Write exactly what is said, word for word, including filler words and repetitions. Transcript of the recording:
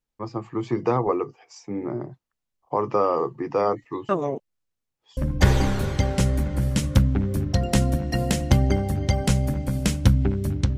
مثلا فلوسي في دهب، ولا بتحس إن الحوار ده بيضيع الفلوس؟ طبعا.